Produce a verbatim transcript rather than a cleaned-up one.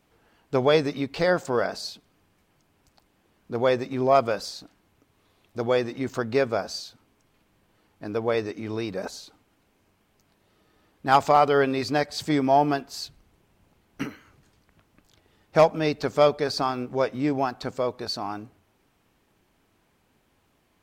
the way that you care for us, the way that you love us, the way that you forgive us, and the way that you lead us. Now, Father, in these next few moments, help me to focus on what you want to focus on.